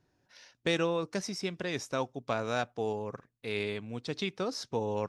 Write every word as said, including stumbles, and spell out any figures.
pero casi siempre está ocupada por eh, muchachitos, por